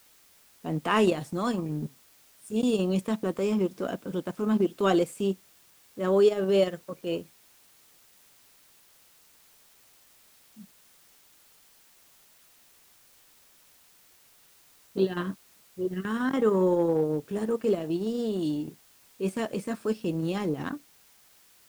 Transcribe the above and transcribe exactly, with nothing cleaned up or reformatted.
pantallas, ¿no? En, sí, en estas pantallas virtuales, plataformas virtuales, sí. La voy a ver porque la, claro, claro que la vi. Esa, esa fue genial, ¿ah?